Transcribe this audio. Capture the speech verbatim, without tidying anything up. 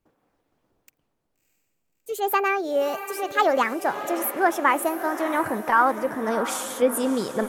巨神相当于就是它有两种，就是如果是玩先锋，就是那种很高的，就可能有十几米那么